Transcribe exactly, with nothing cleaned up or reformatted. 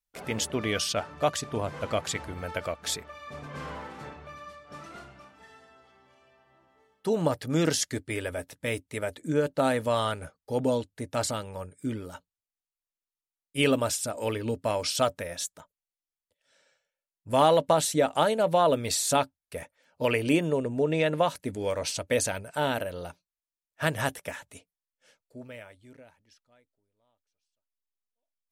studiossa kaksituhattakaksikymmentäkaksi. Tummat myrskypilvet peittivät yötaivaan kobolttitasangon yllä. Ilmassa oli lupaus sateesta. Valpas ja aina valmis Sakke oli linnun munien vahtivuorossa pesän äärellä. Hän hätkähti. Kumea jyrähdys kaikui laaksossa.